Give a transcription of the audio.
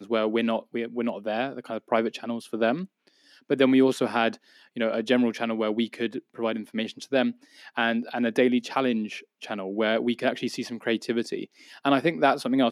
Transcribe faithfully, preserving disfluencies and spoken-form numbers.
where we're not we're, we're not there, the kind of private channels for them. But then we also had, you know, a general channel where we could provide information to them, and and a daily challenge channel where we could actually see some creativity. And I think that's something else.